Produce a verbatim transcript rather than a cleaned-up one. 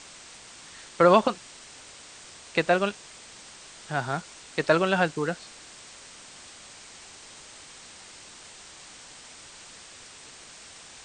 Pero vos, con- ¿qué tal con, ajá, qué tal con las alturas?